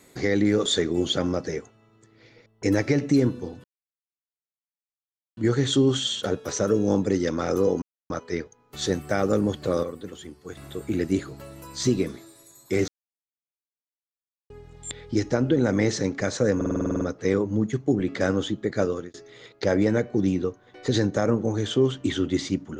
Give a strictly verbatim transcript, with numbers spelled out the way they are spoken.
Evangelio según San Mateo. En aquel tiempo, vio Jesús al pasar un hombre llamado Mateo, sentado al mostrador de los impuestos, y le dijo: sígueme. Él... Y estando en la mesa en casa de Mateo, muchos publicanos y pecadores que habían acudido se sentaron con Jesús y sus discípulos.